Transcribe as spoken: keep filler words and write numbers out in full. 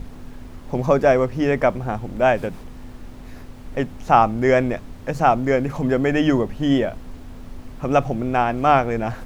ผมเข้าใจว่าพี่จะกลับมาหาผมได้แต่ไอ้สามเดือนเนี่ยไอ้สามเดือนที่ผมจะไม่ได้อยู่กับพี่อ่ะสำหรับผมมันนานมากเลยนะ